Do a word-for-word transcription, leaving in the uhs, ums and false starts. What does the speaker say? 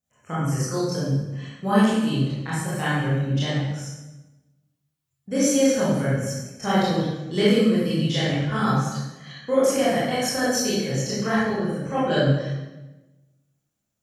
Francis Galton, widely viewed as the founder of eugenics. This year's conference, titled Living with the Eugenic Past, brought together expert speakers to grapple with the problem